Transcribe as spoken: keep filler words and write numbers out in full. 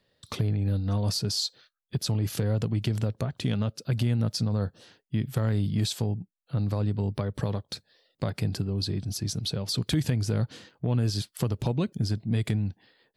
cleaning and analysis, it's only fair that we give that back to you. And that, again, that's another very useful and valuable byproduct back into those agencies themselves. So two things there. One is for the public. Is it making